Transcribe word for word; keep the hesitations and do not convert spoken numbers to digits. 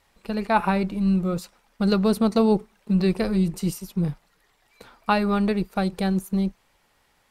क्या लिखा हाइड इन बस, मतलब बस मतलब वो देखा जिस में I wonder if I can snake